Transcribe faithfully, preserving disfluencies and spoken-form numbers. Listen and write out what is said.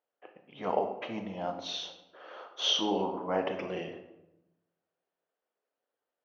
your opinions so readily.